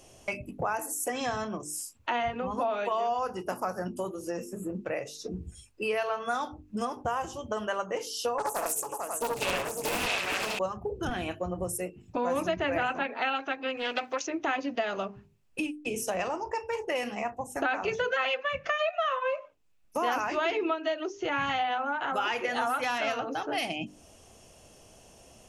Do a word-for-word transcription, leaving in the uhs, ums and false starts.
de quase cem anos. É, não, não pode. Não pode estar fazendo todos esses empréstimos. E ela não não está ajudando, ela deixou fazer. O banco ganha quando você Com faz certeza, um ela está ela tá ganhando a porcentagem dela. Isso, ela não quer perder, né? A porcentagem. Só que isso daí vai cair mal, hein? Vai. Se a sua irmã denunciar ela... ela vai denunciar ela, ela também.